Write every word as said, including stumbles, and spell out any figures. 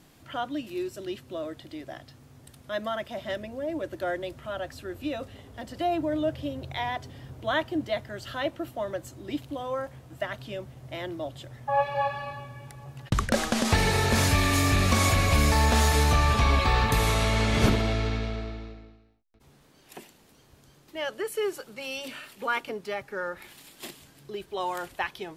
Probably use a leaf blower to do that. I'm Monica Hemingway with the Gardening Products Review, and today we're looking at Black and Decker's High Performance Leaf Blower, Vacuum, and Mulcher. Now this is the Black and Decker leaf blower, vacuum,